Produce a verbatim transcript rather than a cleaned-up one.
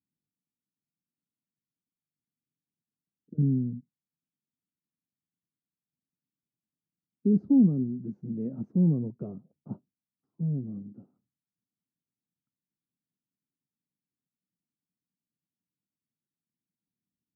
うん。え、そうなんですね。あ、そうなのか。あ、そうなんだ。